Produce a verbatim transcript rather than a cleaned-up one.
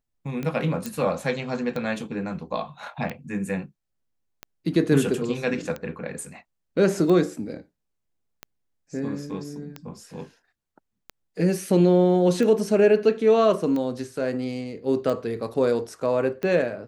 うん、だから今実は最近始めた内職でなんとか、はい、全然、いけてるってことですね。むしろ貯金ができちゃってるくらいですね。え、すごいですね。そうそうそうそうそう。え、そのお仕事されるときは、その実際にお歌というか声を使われて、